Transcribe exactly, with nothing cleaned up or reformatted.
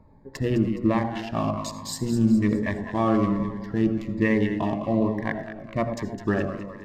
Tailed black sharks seen in the aquarium trade today are all ca captive bred.